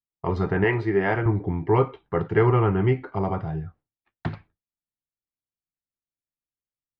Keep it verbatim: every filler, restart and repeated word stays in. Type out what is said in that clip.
Els atenencs idearen un complot per treure l'enemic a la batalla.